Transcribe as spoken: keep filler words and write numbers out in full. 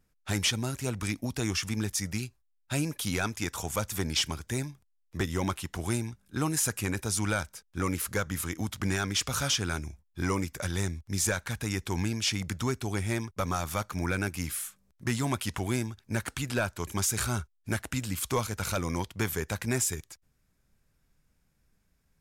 האם שמרתי על בריאות היושבים לצידי? האם קיימתי את חובת ונשמרתם? ביום הכיפורים לא נסכן את הזולת, לא נפגע בבריאות בני המשפחה שלנו, לא נתעלם מזעקת היתומים שאיבדו את הוריהם במאבק מול הנגיף. ביום הכיפורים נקפיד לעטות מסכה, נקפיד לפתוח את החלונות בבית הכנסת.